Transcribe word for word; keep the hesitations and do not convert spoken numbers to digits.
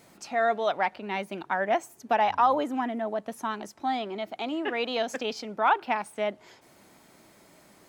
terrible at recognizing artists, but I always want to know what the song is playing. And if any radio station broadcasts it,